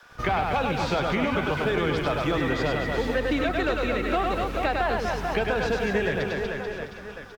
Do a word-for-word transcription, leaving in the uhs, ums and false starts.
Catalsa, kilómetro cero, estación de Sants. Un vecino que lo tiene todo. Catalsa. Catalsa tiene el